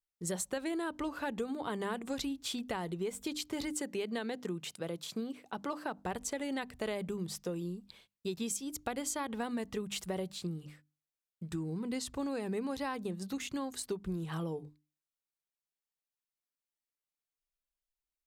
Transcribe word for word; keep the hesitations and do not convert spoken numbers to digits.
Zastavěná plocha domu a nádvoří čítá dvě stě čtyřicet jedna metrů čtverečních a plocha parcely, na které dům stojí, je tisíc padesát dva metrů čtverečních. Dům disponuje mimořádně vzdušnou vstupní halou.